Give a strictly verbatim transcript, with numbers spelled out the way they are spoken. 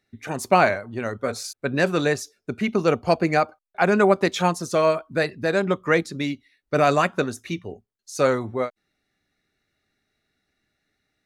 transpire, you know, but but nevertheless, the people that are popping up, I don't know what their chances are. They they don't look great to me, but I like them as people. So uh,